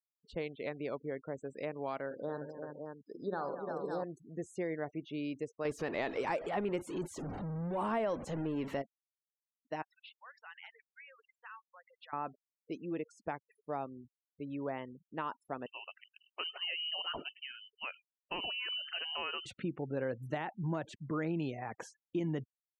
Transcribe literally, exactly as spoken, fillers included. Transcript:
change and the opioid crisis and water and, and, and you know, you know, and the Syrian refugee displacement. And I, I mean, it's it's wild to me that that's what she works on. And it really sounds like a job that you would expect from the U N, not from it. People that are that much brainiacs in the